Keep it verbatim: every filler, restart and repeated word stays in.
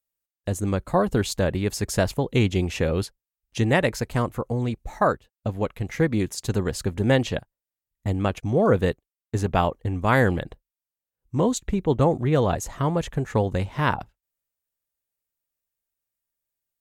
As the MacArthur study of successful aging shows, genetics account for only part of what contributes to the risk of dementia, and much more of it is about environment. Most people don't realize how much control they have.